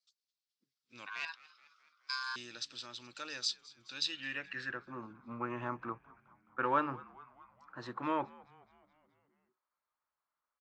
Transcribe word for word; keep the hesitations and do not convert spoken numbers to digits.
normal. Y las personas son muy cálidas. Entonces sí, yo diría que ese era como un un buen ejemplo. Pero bueno, así como